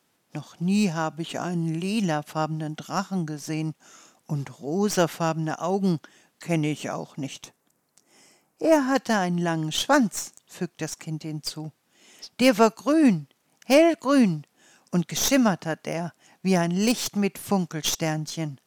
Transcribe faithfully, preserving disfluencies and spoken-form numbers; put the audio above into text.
Noch nie habe ich einen lilafarbenen Drachen gesehen, und rosafarbene Augen kenne ich auch nicht. Er hatte einen langen Schwanz, fügt das Kind hinzu. Der war grün, hellgrün, und geschimmert hat er wie ein Licht mit Funkelsternchen.